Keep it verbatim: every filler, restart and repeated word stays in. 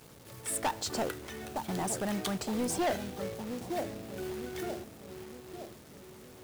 Scotch tape, and that's what I'm going to use here.